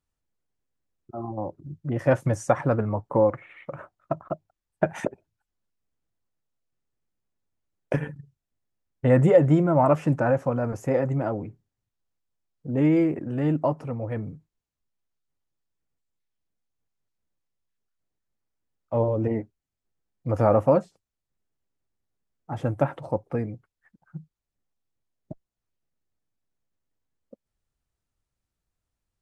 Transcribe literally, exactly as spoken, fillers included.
اه، بيخاف من السحلب المكار. هي دي قديمة، معرفش انت عارفها ولا لا، بس هي قديمة قوي. ليه ليه القطر مهم؟ اه، ليه؟ ما تعرفهاش؟ عشان تحته خطين.